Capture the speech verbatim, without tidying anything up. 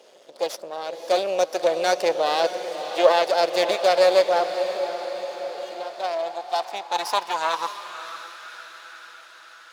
उत्कर्ष कुमार, कल मतगणना के बाद जो आज आरजेडी कार्यालय का इलाका है वो काफ़ी परिसर जो है वो